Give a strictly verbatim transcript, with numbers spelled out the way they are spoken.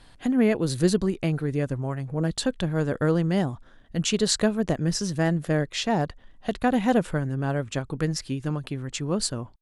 Henriette was visibly angry the other morning when I took to her the early mail, and she discovered that Missus Van Vark Shad had got ahead of her in the matter of Jacobinski, the monkey virtuoso.